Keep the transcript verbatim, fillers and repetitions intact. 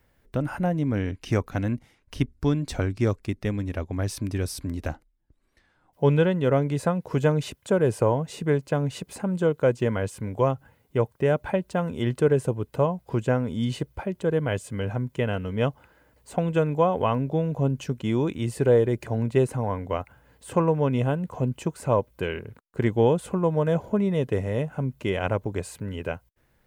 어떤 하나님을 기억하는 기쁜 절기였기 때문이라고 말씀드렸습니다. 오늘은 열왕기상 구 장 십 절에서 십일 장 십삼 절까지의 말씀과 역대하 팔 장 일 절에서부터 구 장 이십팔 절의 말씀을 함께 나누며 성전과 왕궁 건축 이후 이스라엘의 경제 상황과 솔로몬이 한 건축 사업들, 그리고 솔로몬의 혼인에 대해 함께 알아보겠습니다.